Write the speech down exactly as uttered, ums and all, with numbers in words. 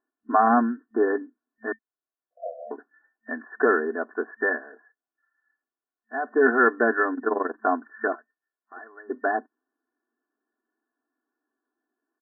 Mom did as told and scurried up the stairs. After her bedroom door thumped shut, I lay back